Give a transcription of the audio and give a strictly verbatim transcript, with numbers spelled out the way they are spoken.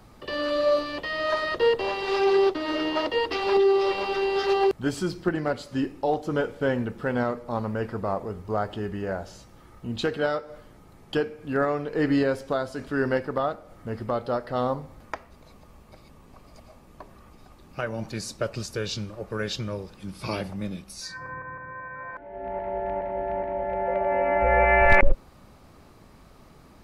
This is pretty much the ultimate thing to print out on a MakerBot with black A B S. You can check it out. Get your own A B S plastic for your MakerBot, makerbot dot com. I want this battle station operational in five minutes.